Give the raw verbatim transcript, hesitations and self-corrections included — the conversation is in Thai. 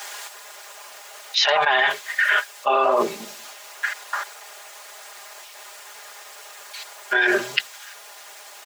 ใช่ไหมเอออืม